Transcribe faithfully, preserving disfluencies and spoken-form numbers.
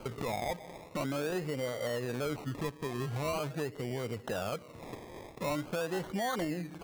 job. I'm raising a, a relationship that we have with the Word of God. And so this morning,